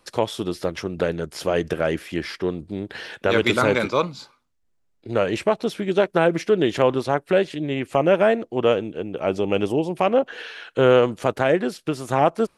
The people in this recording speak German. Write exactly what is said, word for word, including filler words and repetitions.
kostet es dann schon deine zwei, drei, vier Stunden, Ja, damit wie es lang denn halt. sonst? Na, ich mache das wie gesagt eine halbe Stunde. Ich hau das Hackfleisch in die Pfanne rein oder in, in also in meine Soßenpfanne, ähm, verteile es, bis es hart ist.